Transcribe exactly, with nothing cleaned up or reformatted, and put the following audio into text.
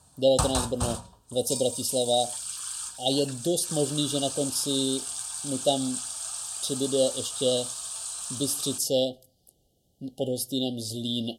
devätnásť Brno, dvadsať Bratislava a je dost možný, že na konci mi tam přibude ještě Bystřice pod Hostýnem, Zlín